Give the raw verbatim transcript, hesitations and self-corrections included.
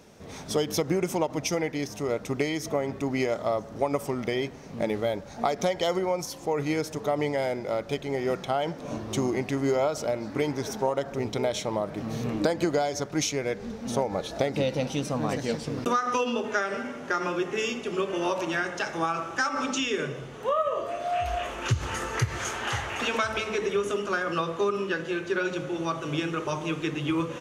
So it's a beautiful opportunity. To, uh, today is going to be a, a wonderful day and event. I thank everyone for here to coming and uh, taking uh, your time to interview us and bring this product to international market. Mm-hmm. Thank you guys, appreciate it so much. Thank you. Okay, thank you so much. Thank you. Thank you.